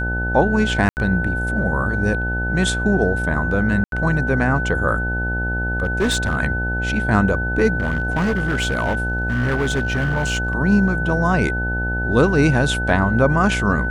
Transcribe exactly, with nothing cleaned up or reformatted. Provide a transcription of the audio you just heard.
always happened before that Miss Hoole found them and pointed them out to her. But this time, she found a big one quite of herself, and there was a general scream of delight. Lily has found a mushroom.